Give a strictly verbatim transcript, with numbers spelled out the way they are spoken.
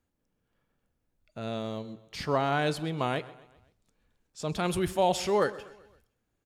Um, try as we might, sometimes we fall short.